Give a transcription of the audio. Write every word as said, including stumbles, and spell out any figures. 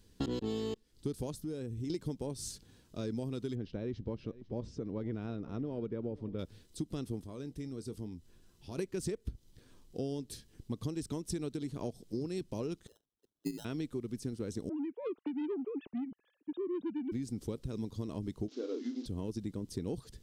Tut fast wie ein Helikon-Bass. Ich mache natürlich einen steirischen Bass, Bass einen originalen auch noch, aber der war von der Zugband vom Valentin, also vom Harecker Sepp. Und man kann das Ganze natürlich auch ohne Balkdynamik oder beziehungsweise ohne Balkbewegung spielen. Das ist ein Riesenvorteil, man kann auch mit Kopfhörer üben zu Hause die ganze Nacht.